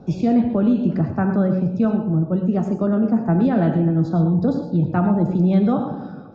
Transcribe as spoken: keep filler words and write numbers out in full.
decisiones políticas, tanto de gestión como de políticas económicas, también la tienen los adultos y estamos definiendo